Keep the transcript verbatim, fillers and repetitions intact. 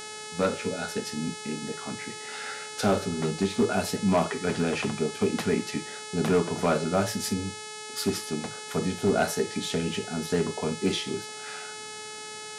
virtual assets in, in the country. Titled the Digital Asset Market Regulation Bill twenty twenty-two, the bill provides a licensing system for digital asset exchange and stablecoin issuers.